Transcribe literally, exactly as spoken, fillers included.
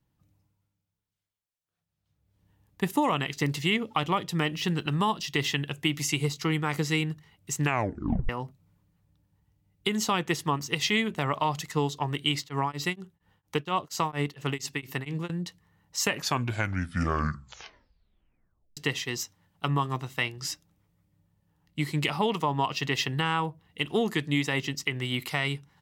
Before our next interview, I'd like to mention that the March edition of B B C History magazine is now ill. Inside this month's issue, there are articles on the Easter Rising, the dark side of Elizabethan England, sex under Henry the Eighth, dishes, among other things. You can get hold of our March edition now in all good newsagents in the U K